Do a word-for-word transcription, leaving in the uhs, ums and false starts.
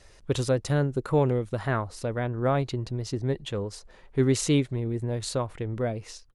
But as I turned the corner of the house, I ran right into Missus Mitchell's, who received me with no soft embrace.